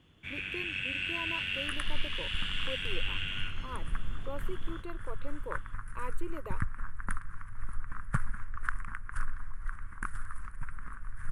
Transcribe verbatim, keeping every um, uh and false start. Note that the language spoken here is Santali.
ᱢᱤᱫᱴᱮᱱ ᱦᱤᱨᱠᱟᱹᱟᱱᱟᱜ ᱠᱟᱹᱭ ᱞᱮᱠᱟᱛᱮ ᱠᱚ ᱯᱟᱹᱛᱭᱟᱹᱜᱼᱟ ᱟᱨ ᱯᱨᱚᱥᱤᱠᱤᱭᱩᱴᱚᱨ ᱠᱚᱴᱷᱮᱱ ᱠᱚ ᱟᱹᱨᱡᱤ ᱞᱮᱫᱟ